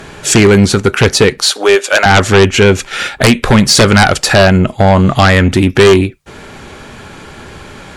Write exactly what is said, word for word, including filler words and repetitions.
feelings of the critics, with an average of eight point seven out of ten on I M D B.